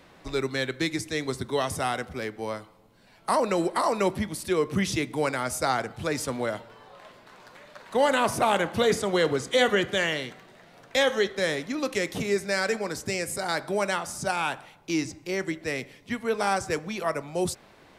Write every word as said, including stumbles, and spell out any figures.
Little man, the biggest thing was to go outside and play, boy. I don't know, I don't know if people still appreciate going outside and play somewhere. Going outside and play somewhere was everything. Everything. You look at kids now, they want to stay inside. Going outside is everything. You realize that we are the most